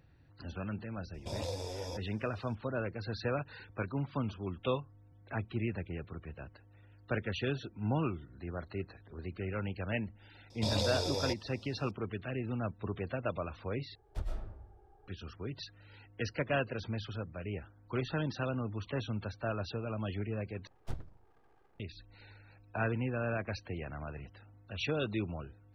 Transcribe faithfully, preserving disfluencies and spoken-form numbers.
Sonen temes de lloguers, de gent que la fan fora de casa seva perquè un fons voltor ha adquirit aquella propietat. Perquè això és molt divertit, ho dic irònicament, intentar localitzar qui és el propietari d'una propietat a Palafolls, pisos buits, és que cada tres mesos et varia. Curiosament, saben vostès on està la seu de la majoria d'aquests? A Avenida de la Castellana, a Madrid. Això et diu molt.